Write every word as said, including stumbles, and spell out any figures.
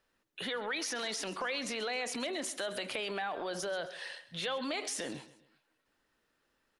here recently, some crazy last minute stuff that came out was uh, Joe Mixon.